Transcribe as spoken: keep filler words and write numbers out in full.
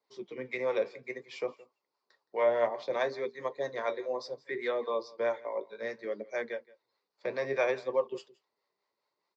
ستمية جنيه ولا ألفين جنيه في الشهر، وعشان عايز يوديه مكان يعلمه مثلا في رياضة سباحة ولا نادي ولا حاجة، فالنادي ده عايز له برضه